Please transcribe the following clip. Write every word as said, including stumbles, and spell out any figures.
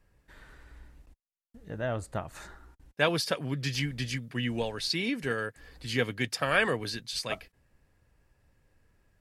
Yeah, that was tough. That was tough. Did you, did you, were you well received, or did you have a good time, or was it just like...